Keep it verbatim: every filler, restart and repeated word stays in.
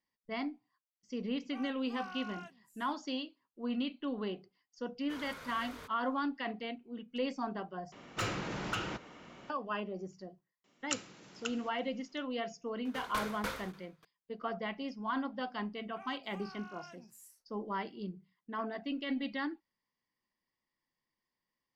Then see, read signal we have given. Now see, we need to wait. So till that time, R one content will place on the bus. The Y register, right? So in Y register, we are storing the R one content because that is one of the content of my addition process. So Y in. Now nothing can be done.